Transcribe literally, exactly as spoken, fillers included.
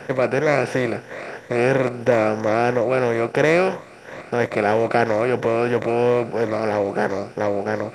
Que pateen la vacila. Verdad, mano. Bueno, yo creo. No, es que la boca no, yo puedo, yo puedo. Pues no, la boca no, la boca no.